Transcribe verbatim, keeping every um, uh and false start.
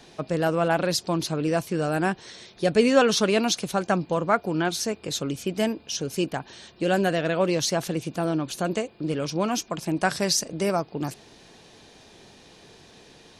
Ha apelado a la responsabilidad ciudadana y ha pedido a los sorianos que faltan por vacunarse que soliciten su cita. Yolanda de Gregorio se ha felicitado, no obstante, de los buenos porcentajes de vacunación.